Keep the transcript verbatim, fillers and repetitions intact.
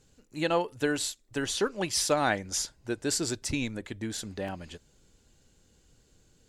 you know, there's there's certainly signs that this is a team that could do some damage.